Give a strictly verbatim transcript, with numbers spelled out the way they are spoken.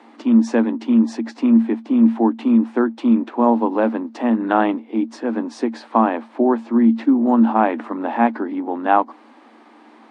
fifteen, seventeen, sixteen, fifteen, fourteen, thirteen, twelve, eleven, ten, nine, eight, seven, six, five, four, three, two, one. Hide from the hacker. He will now